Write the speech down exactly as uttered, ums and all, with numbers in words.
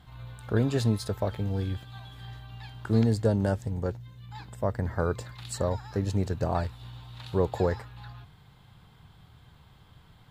Green just needs to fucking leave. Green has done nothing but fucking hurt, so they just need to die real quick.